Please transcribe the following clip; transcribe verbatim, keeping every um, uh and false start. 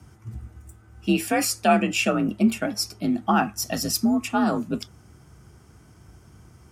He first started showing interest in arts as a small child with